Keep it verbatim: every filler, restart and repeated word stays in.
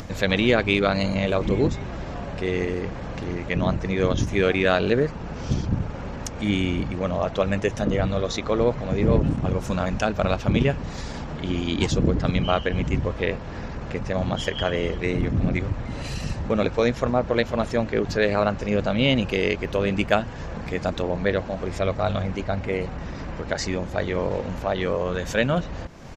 enfermería que iban en el autobús, que, que, que no han tenido, han sufrido heridas leves. Y, y bueno, actualmente están llegando los psicólogos, como digo, algo fundamental para las familias, y, y eso pues también va a permitir pues, que, que estemos más cerca de, de ellos, como digo. Bueno, les puedo informar por la información que ustedes habrán tenido también y que, que todo indica, que tanto bomberos como policía local nos indican que, pues, que ha sido un fallo, un fallo de frenos.